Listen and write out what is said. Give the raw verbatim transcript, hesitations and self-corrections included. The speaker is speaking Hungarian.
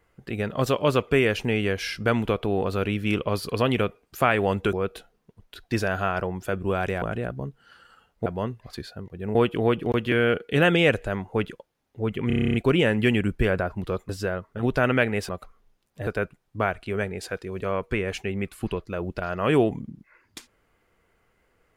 Igen, az a, az a pé es négyes bemutató, az a reveal, az, az annyira fájóan tök volt tizenhárom februárjában, azt hiszem, hogy, hogy, hogy én nem értem, hogy, hogy mikor ilyen gyönyörű példát mutat ezzel, meg utána megnéznek, tehát bárki megnézheti, hogy a pé es négy mit futott le utána. Jó,